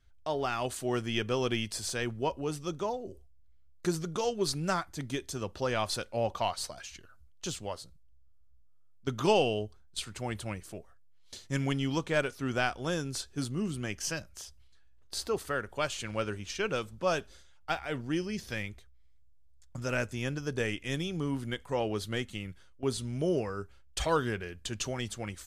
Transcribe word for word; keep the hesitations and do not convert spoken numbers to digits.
allow for the ability to say, what was the goal? Because the goal was not to get to the playoffs at all costs last year. It just wasn't. The goal is for twenty twenty-four. And when you look at it through that lens, his moves make sense. It's still fair to question whether he should have, but I, I really think that at the end of the day, any move Nick Krall was making was more targeted to twenty twenty-four.